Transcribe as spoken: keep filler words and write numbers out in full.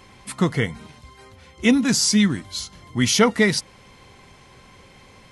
Cooking. In this series, we showcase